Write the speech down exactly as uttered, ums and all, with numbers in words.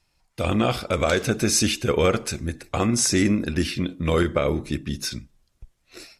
Danach erweiterte sich der Ort mit ansehnlichen Neubaugebieten.